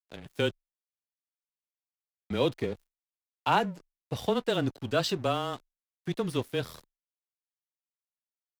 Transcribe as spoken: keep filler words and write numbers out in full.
מאוד כיף, עד פחות או יותר הנקודה שבה פתאום זה הופך